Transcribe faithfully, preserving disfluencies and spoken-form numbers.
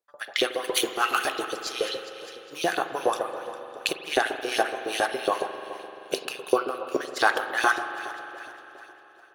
Atyeko cimaka atyeko acel mia aboro ki piero abiro wiye aryo me gin kulu me cato dano.